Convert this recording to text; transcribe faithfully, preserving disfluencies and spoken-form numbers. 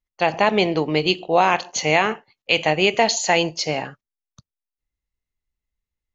tratamendu medikua hartzea eta dietaz zaintzea.